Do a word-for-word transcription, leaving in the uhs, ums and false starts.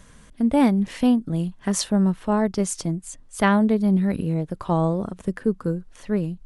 And then, faintly, as from a far distance, sounded in her ear the call of the cuckoo. Three.